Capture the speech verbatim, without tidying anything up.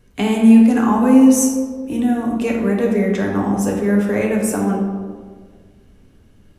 And you can always, you know, get rid of your journals if you're afraid of someone